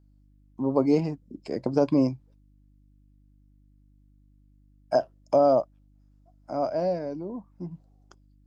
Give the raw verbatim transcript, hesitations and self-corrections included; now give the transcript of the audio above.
بابا جه ك- كانت بتاعت مين؟ اه اه, آه قالوا